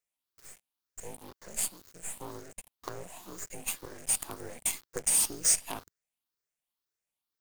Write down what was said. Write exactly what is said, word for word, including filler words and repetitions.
Overpricing performed poor health insurance coverage, which ceased happening.